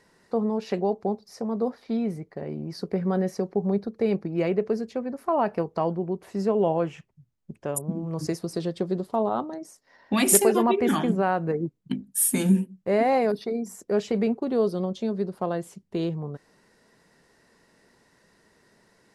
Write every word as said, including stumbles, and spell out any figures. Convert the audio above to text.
tornou, chegou ao ponto de ser uma dor física, e isso permaneceu por muito tempo. E aí depois eu tinha ouvido falar, que é o tal do luto fisiológico. Então, não sei se você já tinha ouvido falar, mas depois dá uma Conheci não. pesquisada aí. Sim. É, eu achei, eu achei bem curioso, eu não tinha ouvido falar esse termo, né?